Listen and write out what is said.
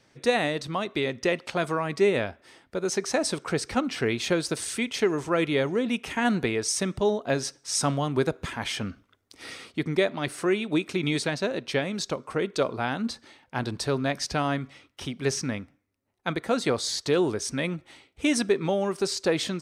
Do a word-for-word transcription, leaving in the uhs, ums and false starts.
Dead might be a dead clever idea, but the success of Chris Country shows the future of radio really can be as simple as someone with a passion. You can get my free weekly newsletter at james dot crid dot land, and until next time, keep listening. And because you're still listening, here's a bit more of the station's